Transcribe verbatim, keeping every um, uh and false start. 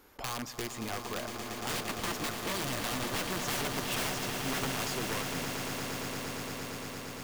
palms facing out grip. I like to place my front hand on the left hand side of the chest to feel the muscle working.